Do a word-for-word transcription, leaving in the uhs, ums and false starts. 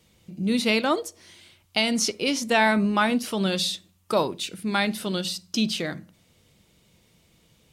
Nieuw-Zeeland. En ze is daar mindfulness coach of mindfulness teacher.